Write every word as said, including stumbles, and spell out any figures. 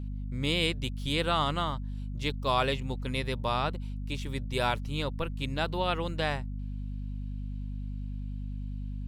में एह् दिक्खियै र्‌हान आं जे कालज मुक्कने दे बाद किश विद्यार्थियें उप्पर किन्ना दुहार होंदा ऐ।